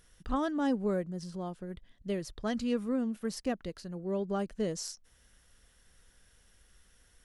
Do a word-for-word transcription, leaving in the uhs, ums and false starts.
Upon my word, Missus Lawford, there's plenty of room for skeptics in a world like this.